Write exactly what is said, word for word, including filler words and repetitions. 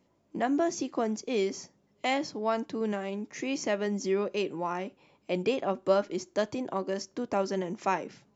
Number sequence is S one two nine three seven zero eight Y and date of birth is thirteen August two thousand and five.